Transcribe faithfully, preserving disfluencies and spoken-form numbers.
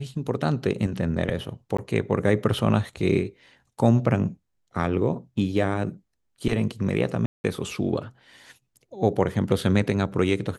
Es importante entender eso. ¿Por qué? Porque hay personas que compran algo y ya quieren que inmediatamente eso suba. O, por ejemplo, se meten a proyectos